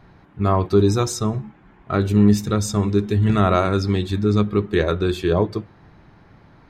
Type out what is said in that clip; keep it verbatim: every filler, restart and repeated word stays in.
Na autorização, a administração determinará as medidas apropriadas de autoproteção